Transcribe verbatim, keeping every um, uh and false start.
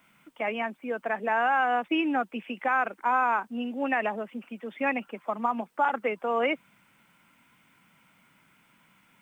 que habían sido trasladadas sin notificar a ninguna de las dos instituciones que formamos parte de todo esto.